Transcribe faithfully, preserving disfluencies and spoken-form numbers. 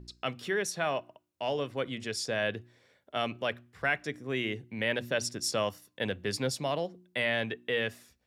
I'm curious how all of what you just said um, like practically manifests itself in a business model, and if